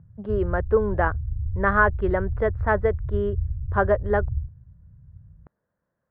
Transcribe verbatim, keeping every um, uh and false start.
ꯒꯤ ꯃꯇꯨꯡꯗ ꯅꯍꯥꯛꯀꯤ ꯂꯝꯆꯠ ꯁꯥꯖꯠꯀꯤ ꯐꯒꯠꯂꯛ